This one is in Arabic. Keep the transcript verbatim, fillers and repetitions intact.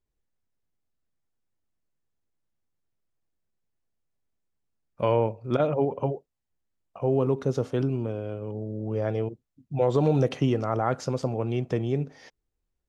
اه لا، هو هو هو له كذا فيلم، آه، ويعني معظمهم ناجحين على عكس مثلا مغنيين تانيين.